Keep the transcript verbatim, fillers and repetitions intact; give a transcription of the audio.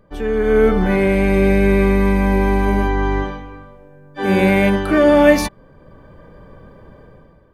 to me. In Christ